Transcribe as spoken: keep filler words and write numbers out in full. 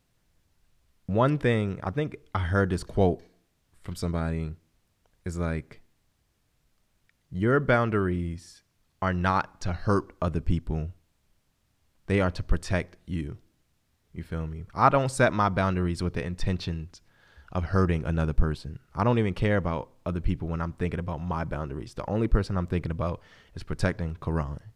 one thing, I think I heard this quote from somebody, is like, your boundaries are not to hurt other people. They are to protect you. You feel me? I don't set my boundaries with the intentions of hurting another person. I don't even care about other people when I'm thinking about my boundaries. The only person I'm thinking about is protecting Quran.